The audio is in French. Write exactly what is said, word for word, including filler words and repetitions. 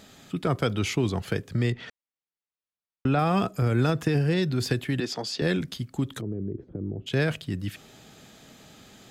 tout un tas de choses en fait. Mais là, euh, l'intérêt de cette huile essentielle qui coûte quand même extrêmement cher, qui est difficile